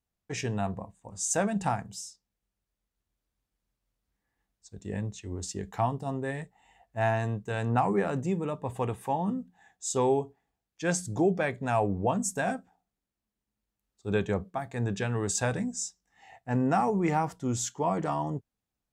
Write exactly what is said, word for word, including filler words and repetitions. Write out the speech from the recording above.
question number for seven times. So at the end, you will see a countdown there. And uh, now we are a developer for the phone. So just go back now one step so that you're back in the general settings. And now we have to scroll down